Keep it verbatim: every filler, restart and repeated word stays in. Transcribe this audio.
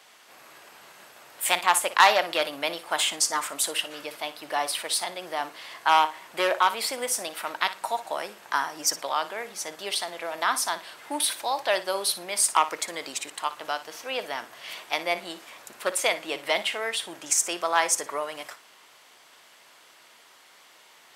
Fantastic. I am getting many questions now from social media. Thank you guys for sending them. Uh, they're obviously listening from at Kokoy. Uh, he's a blogger. He said, Dear Senator Onasan, whose fault are those missed opportunities? You talked about the three of them. And then he, he puts in the adventurers who destabilized the growing economy.